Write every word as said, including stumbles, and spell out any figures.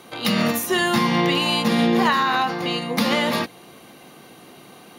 you to be happy with